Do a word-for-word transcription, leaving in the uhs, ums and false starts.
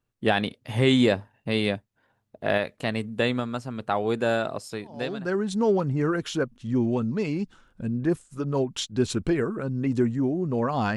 يعني هي هي آه كانت دايما مثلا متعودة، اصل Oh, دايما. there is no one here except you and me, and if the notes disappear and neither you nor I